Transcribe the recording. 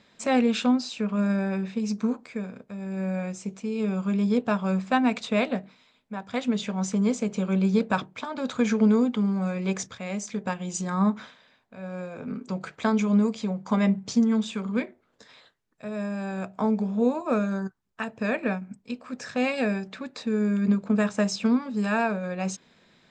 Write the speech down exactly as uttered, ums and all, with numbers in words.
C'est à l'échange sur, heu, Facebook, heu c'était, heu, relayé par, heu, Femme Actuelle. Mais après, je me suis renseignée, ça a été relayé par plein d'autres journaux, dont, heu, L'Express, Le Parisien, hem, donc plein de journaux qui ont quand même pignon sur rue. Heu, en gros, heu, Apple écouterait, heu, toutes, heu, nos conversations via, heu, la